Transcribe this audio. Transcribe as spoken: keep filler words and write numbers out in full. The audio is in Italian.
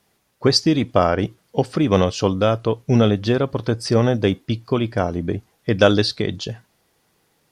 Questi ripari offrivano al soldato una leggera protezione dai piccoli calibri e dalle schegge.